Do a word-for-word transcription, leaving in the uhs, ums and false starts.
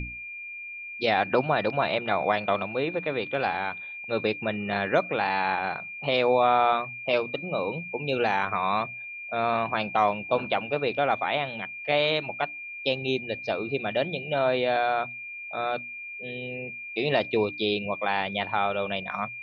Dạ đúng rồi, đúng rồi, em nào hoàn toàn đồng ý với cái việc đó là người Việt mình à, rất là theo ờ, theo tín ngưỡng, cũng như là họ ờ, hoàn toàn tôn trọng cái việc đó là phải ăn mặc cái một cách trang nghiêm lịch sự khi mà đến những nơi ờ, ờ, ừm, kiểu như là chùa chiền hoặc là nhà thờ đồ này nọ.